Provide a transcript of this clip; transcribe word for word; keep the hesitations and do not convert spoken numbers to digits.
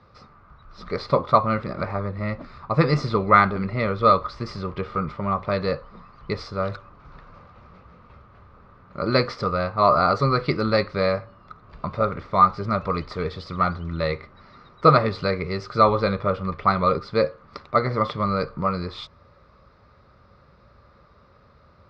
Let's get stocked up on everything that they have in here. I think this is all random in here as well, because this is all different from when I played it yesterday. The leg's still there. I like that. As long as I keep the leg there, I'm perfectly fine, because there's no body to it. It's just a random leg. Don't know whose leg it is, because I was the only person on the plane by the looks of it. But I guess it must be one of the one of this.